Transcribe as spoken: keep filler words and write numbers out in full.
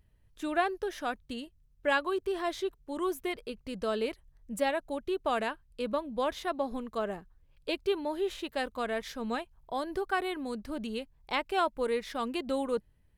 চূড়ান্ত শটটি প্রাগৈতিহাসিক পুরুষদের একটি দলের, যারা কটি পরা এবং বর্শা বহন করা, একটি মহিষ শিকার করার সময় অন্ধকারের মধ্য দিয়ে একে অপরের সঙ্গে দৌড়চ্ছে।